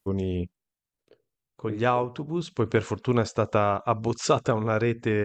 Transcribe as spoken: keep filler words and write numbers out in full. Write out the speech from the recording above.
con i- con gli autobus, poi per fortuna è stata abbozzata una rete